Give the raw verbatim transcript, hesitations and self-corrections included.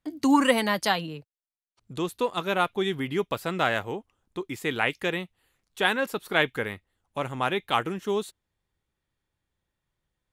दूर रहना चाहिए। दोस्तों, अगर आपको ये वीडियो पसंद आया हो तो इसे लाइक करें, चैनल सब्सक्राइब करें और हमारे कार्टून शोज